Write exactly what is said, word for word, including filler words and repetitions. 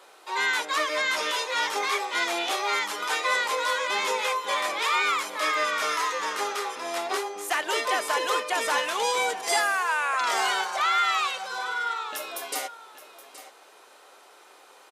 Salucha, salucha, salucha.